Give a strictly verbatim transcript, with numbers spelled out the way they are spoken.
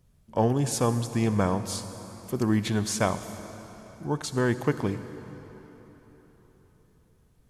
only sums the amounts for the region of south. Works very quickly.